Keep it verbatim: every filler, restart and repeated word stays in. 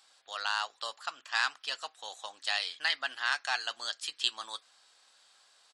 บ่ลาวตอบคำถามเกี่ยวกับข้อข้องใจในปัญหาการละเมิดสิทธิมนุษย์